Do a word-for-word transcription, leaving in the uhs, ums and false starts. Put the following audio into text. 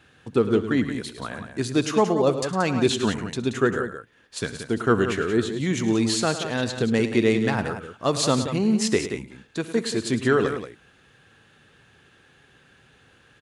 of the previous plan is the trouble of tying the string to the trigger, since the curvature is usually such as to make it a matter of some painstaking to fix it securely.